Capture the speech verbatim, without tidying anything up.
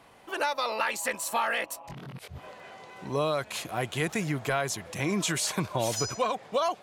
Even have a license for it. Look, I get that you guys are dangerous and all, but whoa, whoa!